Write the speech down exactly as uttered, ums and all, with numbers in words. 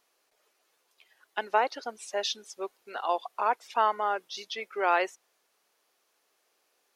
An weiteren Sessions wirkten auch Art Farmer, Gigi Gryce